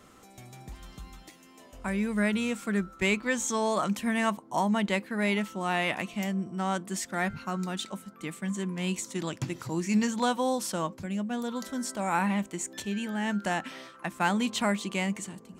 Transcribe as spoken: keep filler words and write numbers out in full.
Are you ready for the big result? I'm turning off all my decorative light. I cannot describe how much of a difference it makes to like the coziness level. So I'm putting up my little twin star. I have this kitty lamp that I finally charged again because I think